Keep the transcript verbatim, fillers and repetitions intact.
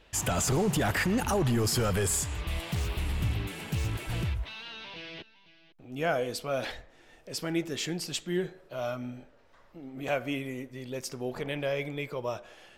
Das Rotjacken Audioservice. Ja, es war, es war nicht das schönste Spiel, ähm, ja, wie die, die letzte Wochenende eigentlich, aber